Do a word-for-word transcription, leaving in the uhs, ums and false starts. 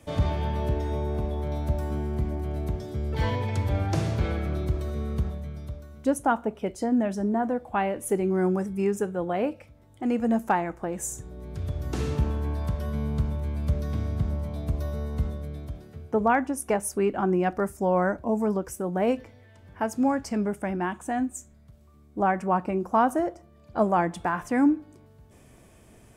Just off the kitchen, there's another quiet sitting room with views of the lake and even a fireplace. The largest guest suite on the upper floor overlooks the lake, has more timber frame accents, large walk-in closet, a large bathroom,